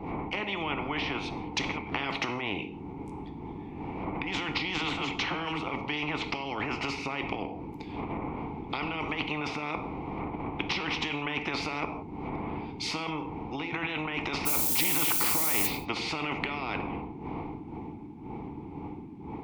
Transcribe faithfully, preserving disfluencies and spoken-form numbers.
anyone wishes to come after me. These are Jesus' terms of being his follower, his disciple. I'm not making this up. The church didn't make this up. Some leader didn't make this up. Jesus Christ, the Son of God,